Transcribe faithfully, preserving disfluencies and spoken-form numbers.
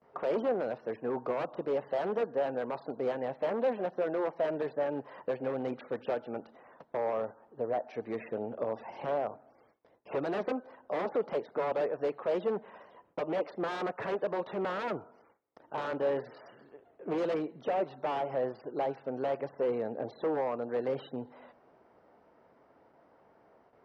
equation, and if there's no God to be offended, then there mustn't be any offenders, and if there are no offenders, then there's no need for judgment or the retribution of hell. Humanism also takes God out of the equation, but makes man accountable to man, and is really judged by his life and legacy and, and so on in relation